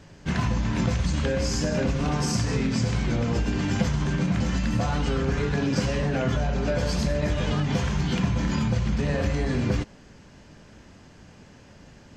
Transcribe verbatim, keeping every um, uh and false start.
Just seven lost cities ago. Bombs are Raven's head, our battlers taken. Dead end.